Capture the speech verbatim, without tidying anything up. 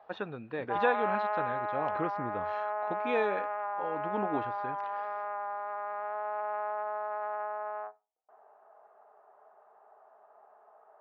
하셨는데 네. 기자회견을 하셨잖아요, 그죠? 그렇습니다. 거기에 어, 누구 누구 오셨어요?